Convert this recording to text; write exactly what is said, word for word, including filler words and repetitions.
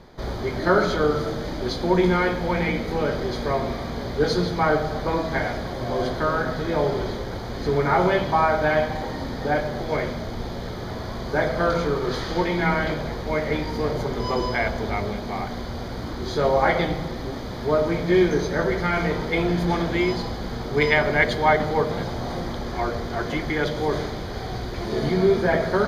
The cursor, this forty-nine point eight foot, is from, this is my boat path, the most current to the oldest. So when I went by that, that point, that cursor was forty-nine point eight foot from the boat path that I went by. So I can, what we do is every time it pings one of these, we have an X Y coordinate, our, our G P S coordinate. When you move that cursor